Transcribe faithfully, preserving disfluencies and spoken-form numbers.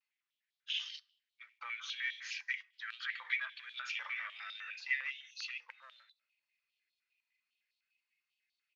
Entonces, eh, yo no sé qué opinas tú de la Sierra Nevada. Allá sí hay, sí hay como